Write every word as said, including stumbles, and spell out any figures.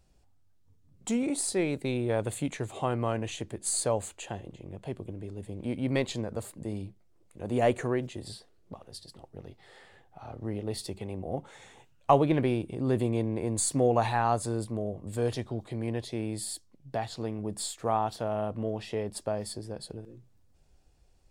Do you see the uh, the future of home ownership itself changing? Are people going to be living? You, you mentioned that the the you know the acreage is well, it's just not really uh, realistic anymore. Are we going to be living in in smaller houses, more vertical communities, battling with strata, more shared spaces, that sort of thing?